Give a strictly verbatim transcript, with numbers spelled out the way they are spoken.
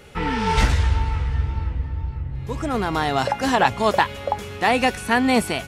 僕の名前は福原浩太、大学さんねん生。